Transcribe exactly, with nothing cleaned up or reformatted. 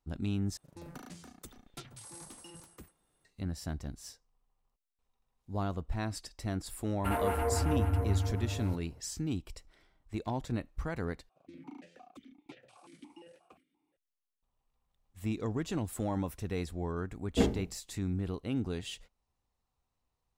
That means in a sentence. While the past tense form of sneak is traditionally sneaked, the alternate preterite, the original form of today's word, which dates to Middle English,